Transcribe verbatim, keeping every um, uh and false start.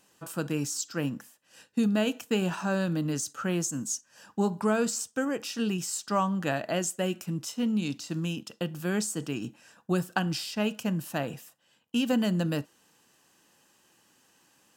for their strength, who make their home in his presence, will grow spiritually stronger as they continue to meet adversity with unshaken faith, even in the midst